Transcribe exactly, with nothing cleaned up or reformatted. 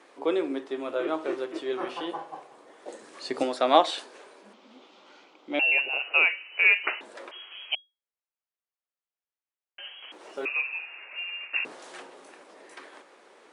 Vous connaissez, vous mettez mode avion, après vous activez le wifi. C'est comment ça marche. Mais...